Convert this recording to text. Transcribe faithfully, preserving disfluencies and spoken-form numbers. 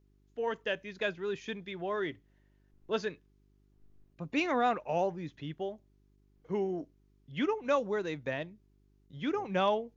forth that these guys really shouldn't be worried. Listen, but being around all these people who you don't know where they've been, you don't know